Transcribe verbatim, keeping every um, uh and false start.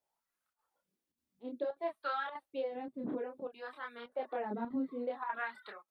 Entonces todas las piedras se fueron furiosamente para abajo sin dejar rastro.